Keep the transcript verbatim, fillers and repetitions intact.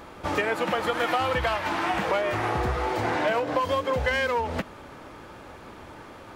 Tiene suspensión de fábrica, pues es un poco truquero.